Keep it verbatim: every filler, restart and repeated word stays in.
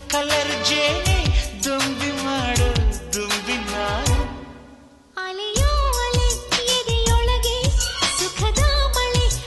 colour ಜೇನೆ ದುಂಬಿ ಮಾಡು ದುಂಬಿ ನಾನು ಅಲೆಯೋ ಅಲೆ ಎದೆಯೊಳಗೆ ಸುಖದ